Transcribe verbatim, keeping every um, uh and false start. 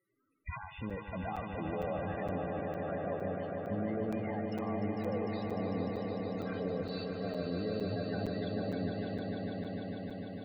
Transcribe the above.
passionate about the war, and really had time to explain the force, uh, really had time to explain